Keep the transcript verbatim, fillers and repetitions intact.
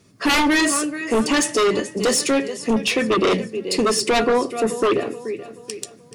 Congress, contested, district contributed to the struggle for freedom.